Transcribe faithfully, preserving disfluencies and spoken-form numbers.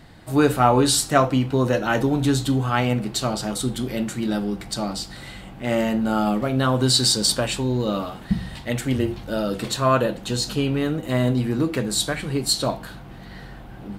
With, I always tell people that I don't just do high-end guitars, I also do entry-level guitars. And uh, right now this is a special uh, entry uh, guitar that just came in, and if you look at the special headstock,